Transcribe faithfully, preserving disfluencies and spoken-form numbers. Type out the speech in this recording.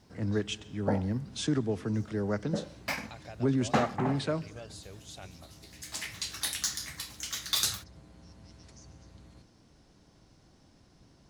enriched uranium suitable for nuclear weapons. Will you stop doing so?